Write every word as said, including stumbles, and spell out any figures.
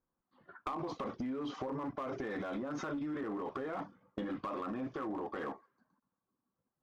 Ambos partidos forman parte de la Alianza Libre Europea en el Parlamento Europeo.